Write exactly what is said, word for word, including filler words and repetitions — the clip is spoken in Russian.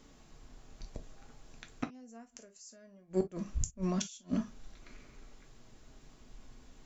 Я завтра все не буду в машину.